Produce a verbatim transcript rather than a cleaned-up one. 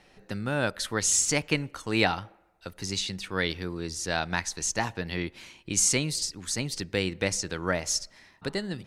The Mercs were a second clear of position three, who was uh, Max Verstappen, who is seems seems to be the best of the rest. But then the